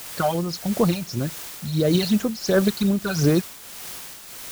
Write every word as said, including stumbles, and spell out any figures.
causas concorrentes, né? E aí a gente observa que muitas vezes